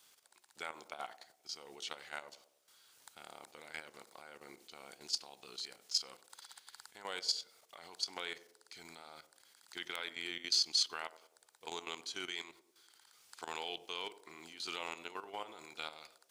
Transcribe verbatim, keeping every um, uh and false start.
down the back, so which I have, uh, but I haven't I haven't uh, installed those yet. So, anyways, I hope somebody can uh, get a good idea, use some scrap aluminum tubing from an old boat and use it on a newer one, and uh,